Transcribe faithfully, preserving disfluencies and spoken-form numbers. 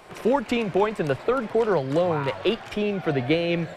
fourteen points in the third quarter alone, eighteen for the game.